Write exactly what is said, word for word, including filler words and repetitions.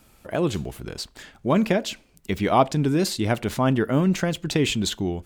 are eligible for this. One catch: if you opt into this, you have to find your own transportation to school,